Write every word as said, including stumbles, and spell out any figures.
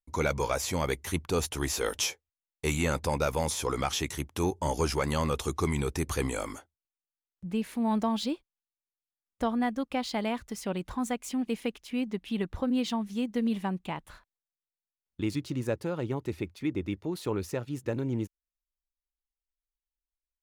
Collaboration avec Cryptost Research. Ayez un temps d'avance sur le marché crypto en rejoignant notre communauté premium. Des fonds en danger? Tornado Cash alerte sur les transactions effectuées depuis le premier janvier deux mille vingt-quatre. Les utilisateurs ayant effectué des dépôts sur le service d'anonymisation